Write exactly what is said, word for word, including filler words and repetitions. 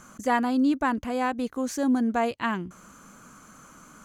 जानायनि बान्थाया बेखौसो मोनबाय आं।